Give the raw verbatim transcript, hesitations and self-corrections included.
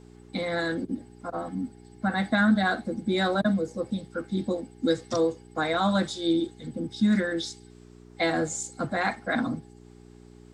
And um, when I found out that the B L M was looking for people with both biology and computers as a background,